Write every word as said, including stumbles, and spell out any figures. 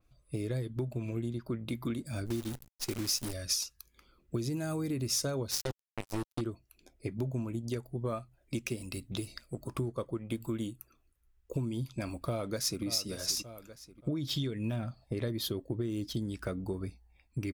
era ebbugumu liri ku diguli abiri Celsius. Bwe zinaaweerera essaawa ssatu ez'ekiro, ebbugumu lijja kuba likendedde okutuuka ku diguli kkumi na mukaaga Celsius. Wiiki yonna erabise okuba ey'ekinnyikaggobe,